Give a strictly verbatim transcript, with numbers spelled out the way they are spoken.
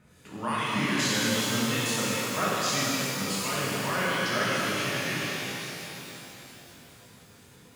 Ronnie Peterson was in the midst of a private season and was fighting hard to try to